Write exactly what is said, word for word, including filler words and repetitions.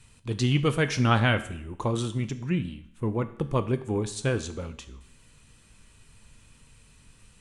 The deep affection I have for you causes me to grieve for what the public voice says about you.